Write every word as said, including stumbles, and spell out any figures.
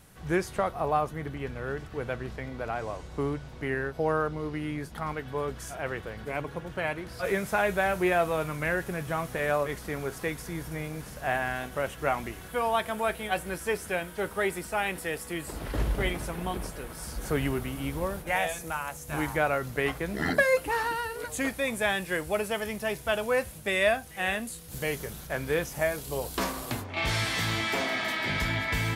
This truck allows me to be a nerd with everything that I love. Food, beer, horror movies, comic books, everything. Grab a couple patties. Inside that we have an American Adjunct Ale mixed in with steak seasonings and fresh ground beef. I feel like I'm working as an assistant to a crazy scientist who's creating some monsters. So you would be Igor? Yes, master. We've got our bacon. Bacon! Two things, Andrew. What does everything taste better with? Beer and bacon. And this has both.